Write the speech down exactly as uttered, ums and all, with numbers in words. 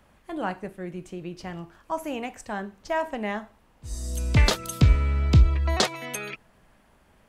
and like the Fruity T V channel. I'll see you next time. Ciao for now.